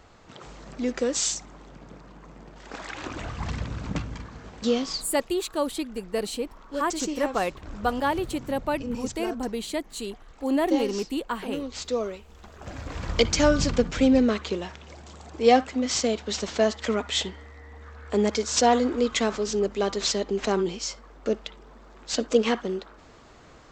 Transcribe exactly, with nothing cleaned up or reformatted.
Lucas. Yes. Satish Kaushik दिग्दर्शित हा चित्रपट बंगाली चित्रपट भूतेर भविष्यतची पुनर्निर्मिती आहे. It tells of the prima macula. The alchemist said it was the first corruption, and that it silently travels in the blood of certain families. But something happened.